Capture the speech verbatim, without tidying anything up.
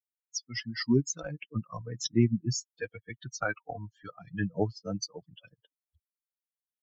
zwischen Schulzeit und Arbeitsleben ist der perfekte Zeitraum für einen Auslandsaufenthalt.